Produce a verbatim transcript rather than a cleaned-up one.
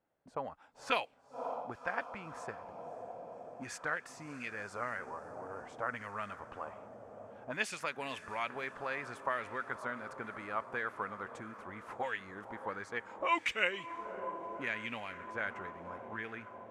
and so on. So, with that being said, you start seeing it as, all right, we're, we're starting a run of a play. And this is like one of those Broadway plays, as far as we're concerned, that's going to be up there for another two, three, four years before they say, okay. Yeah, you know I'm exaggerating. Like, really?